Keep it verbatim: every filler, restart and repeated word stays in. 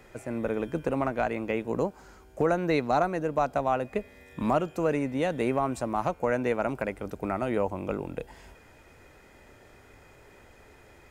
என்பவர்களுக்கு திருமண காரியம் கைகூடும். குழந்தை வரம் எதிர்பார்த்தவாளுக்கு மருத்துவ ரீதியாக தெய்வாம்சமாக குழந்தை வரம் கிடைக்கிறதுக்குண்டான யோகங்கள் உண்டு.